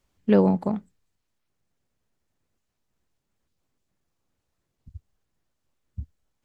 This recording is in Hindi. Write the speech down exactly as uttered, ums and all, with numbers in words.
लोगों को।